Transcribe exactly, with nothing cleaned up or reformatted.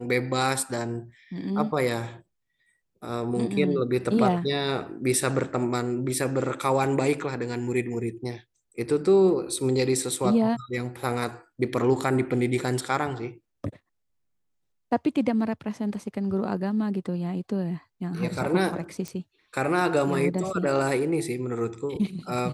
bebas dan apa Mhm. ya, eee, mungkin Mhm, lebih iya. tepatnya bisa berteman, bisa berkawan baiklah dengan murid-muridnya. Itu tuh se menjadi sesuatu Iya. hal yang sangat diperlukan di pendidikan sekarang sih. Tapi tidak merepresentasikan guru agama gitu ya, itu ya yang Iya harus aku karena koreksi sih. karena agama Ya itu udah sih. adalah ini sih menurutku, eee,